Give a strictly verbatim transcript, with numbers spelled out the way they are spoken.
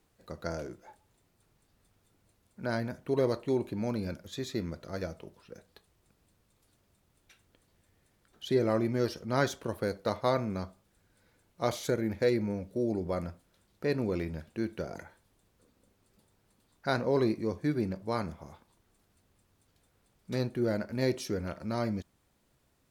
eikä käyvä. Näin tulevat julki monien sisimmät ajatukset. Siellä oli myös naisprofeetta Hanna, Asserin heimoon kuuluvan Penuelin tytär. Hän oli jo hyvin vanha. Mentyään neitsyönä naimisiin